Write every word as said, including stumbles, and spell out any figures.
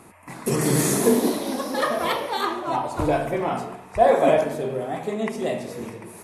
No, scusate, fermate. Sai qual è questo problema? È che nel silenzio si dice.